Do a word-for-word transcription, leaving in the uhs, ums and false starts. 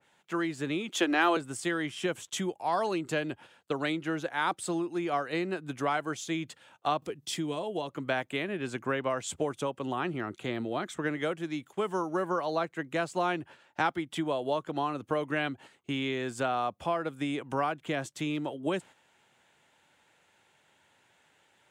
victories in each. And now as the series shifts to Arlington, the Rangers absolutely are in the driver's seat up two oh. Welcome back in. It is a Graybar Sports Open line here on K M O X. We're going to go to the Quiver River Electric guest line. Happy to uh, welcome on to the program. He is uh, part of the broadcast team with